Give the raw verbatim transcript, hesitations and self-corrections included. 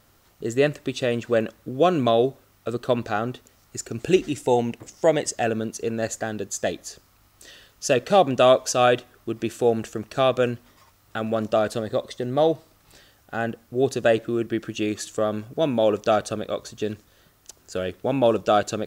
is the enthalpy change when one mole of a compound is completely formed from its elements in their standard state. So carbon dioxide would be formed from carbon and one diatomic oxygen mole, and water vapour would be produced from one mole of diatomic oxygen, sorry, one mole of diatomic